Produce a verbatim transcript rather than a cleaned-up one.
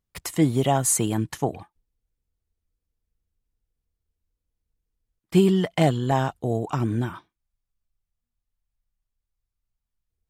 Akt fyra, scen två. Till Ella och Anna.